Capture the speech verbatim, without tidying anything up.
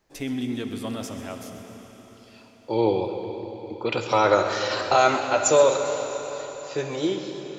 Themen liegen dir besonders am Herzen? Oh, gute Frage. Ähm, also für mich